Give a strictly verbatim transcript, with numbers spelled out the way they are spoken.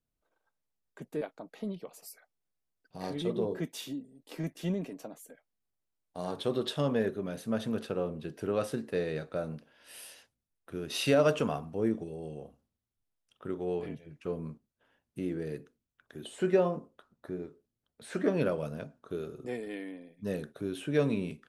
그때 약간 패닉이 왔었어요. 아, 그리고 저도, 그 뒤, 그 뒤는 괜찮았어요. 아, 저도 처음에 그 말씀하신 것처럼 이제 들어갔을 때 약간 그 시야가 좀 안 보이고, 그리고 네. 이제 좀 이 왜 그 수경, 그 수경이라고 하나요? 그, 네. 네, 그 수경이